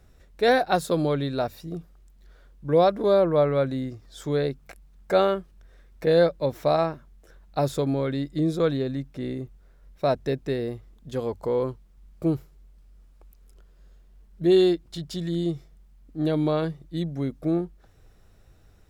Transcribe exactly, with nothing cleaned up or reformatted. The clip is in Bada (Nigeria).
Ke aso moli lafi bloadua lualuali sue kan ke ofa aso moli inzol yelike fa tete jokoko kun be titili nyama ibue kun